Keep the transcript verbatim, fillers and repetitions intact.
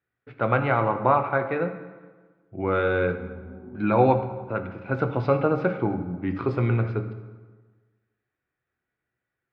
تمانية على أربعة حاجة كده، واللي هو بت- بتتحسب خسران تلاتة صفر وبيتخصم منك ستة.